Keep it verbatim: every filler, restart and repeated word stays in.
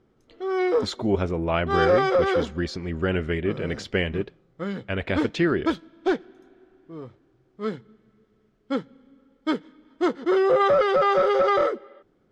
The school has a library, which was recently renovated and expanded, and a cafeteria.